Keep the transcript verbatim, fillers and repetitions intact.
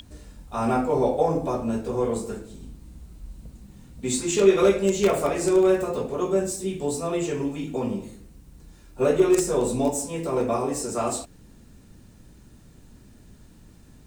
A na koho on padne, toho rozdrtí. Když slyšeli velekněží a farizeové tato podobenství, poznali, že mluví o nich. Hleděli se ho zmocnit, ale báli se zástupů.